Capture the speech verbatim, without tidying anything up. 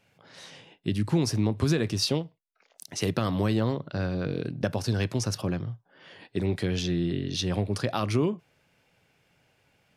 Et du coup, on s'est posé la question s'il n'y avait pas un moyen euh, d'apporter une réponse à ce problème. Et donc, euh, j'ai, j'ai rencontré Arjo.